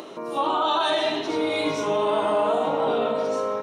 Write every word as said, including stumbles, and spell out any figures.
Find Jesus.